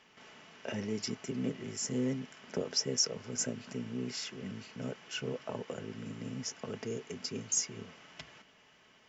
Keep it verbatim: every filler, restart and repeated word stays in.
A legitimate reason to obsess over something which will not throw out a reminiscence or dare against you.